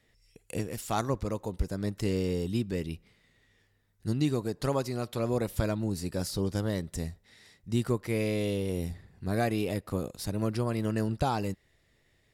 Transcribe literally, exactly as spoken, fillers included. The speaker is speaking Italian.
e, e farlo però completamente liberi. Non dico che trovati un altro lavoro e fai la musica, assolutamente. Dico che magari, ecco, Saremo Giovani non è un talent,